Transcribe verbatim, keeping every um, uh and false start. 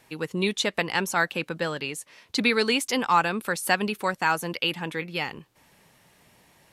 with new chip and M S R capabilities, to be released in autumn for seventy-four thousand eight hundred yen.